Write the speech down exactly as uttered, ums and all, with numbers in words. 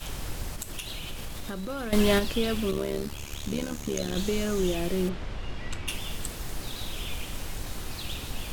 Aboro nyang ki abungwen bino pyera abiro wiye aryo.